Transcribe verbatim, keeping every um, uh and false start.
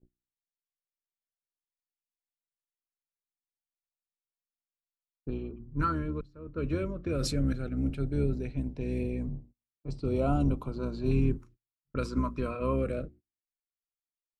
Sí, no, a mí me gusta todo. Yo de motivación me salen muchos videos de gente estudiando, cosas así, frases motivadoras.